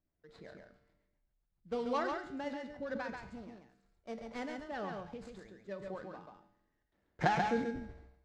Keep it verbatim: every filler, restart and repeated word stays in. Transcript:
here. The largest measured quarterback's hand in N F L history, Joe Fortenbaugh. Passion,